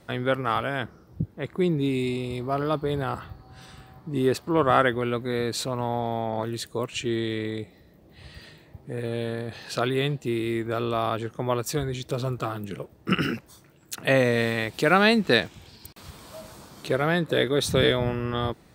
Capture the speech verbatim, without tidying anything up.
invernale eh? E quindi vale la pena di esplorare quello che sono gli scorci eh, salienti dalla circonvallazione di Città Sant'Angelo. E chiaramente, chiaramente questo è un